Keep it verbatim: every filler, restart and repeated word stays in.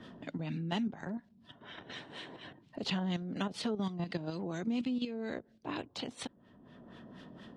remember a time not so long ago, or maybe you're about to